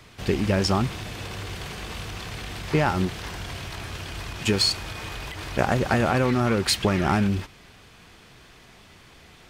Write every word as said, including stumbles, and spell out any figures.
update you guys on. But yeah, I'm just, I, I, I don't know how to explain it. I'm,